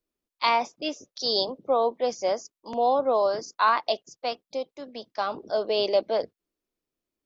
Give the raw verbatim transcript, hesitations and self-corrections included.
As the scheme progresses, more roles are expected to become available.